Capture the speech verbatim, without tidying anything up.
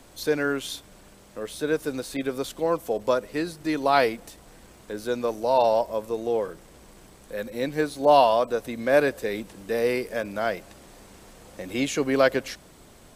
sinners, nor sitteth in the seat of the scornful, but his delight is in the law of the Lord. And in his law doth he meditate day and night. And he shall be like a tree